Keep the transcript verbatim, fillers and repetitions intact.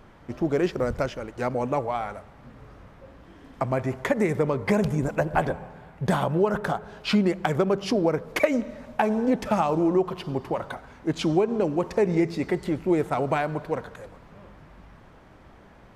ito gare shi ranar tashi alƙiyama wallahu a'lam. Amma dai kada ya zama gardi na ɗan adam, damuwarka shine a zama cewar kai an yi taro lokacin mutuwarka, ya ce wannan wata riya ce kake so ya samu bayan mutuwarka kai.